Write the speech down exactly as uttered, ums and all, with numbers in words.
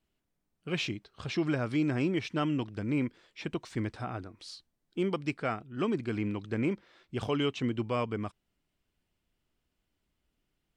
ראשית, חשוב להבין האם ישנם נוגדנים שתוקפים את האדמס. אם בבדיקה לא מתגלים נוגדנים, יכול להיות שמדובר במחלה